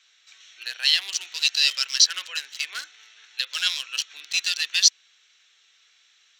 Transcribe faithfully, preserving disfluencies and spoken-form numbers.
Le rallamos un poquito de parmesano por encima, le ponemos los puntitos de pesto